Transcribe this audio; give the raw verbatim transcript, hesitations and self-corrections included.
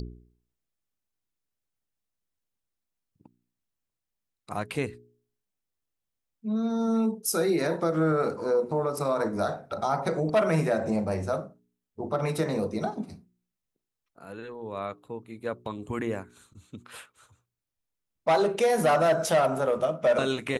आंखें। हम्म सही है पर अ, थोड़ा सा और एग्जैक्ट। आंखें ऊपर नहीं जाती हैं भाई साहब, ऊपर नीचे नहीं होती ना आंखें। अरे वो आंखों की क्या पंखुड़िया। पलके ज्यादा अच्छा आंसर होता पर। पलके।